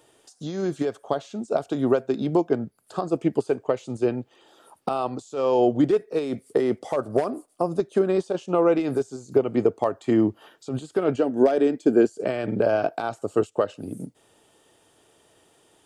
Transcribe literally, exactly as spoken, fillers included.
You, if you have questions after you read the ebook, and tons of people sent questions in. Um, so we did a, a part one of the Q and A session already, and this is going to be the part two. So I'm just going to jump right into this and uh, ask the first question, Eden.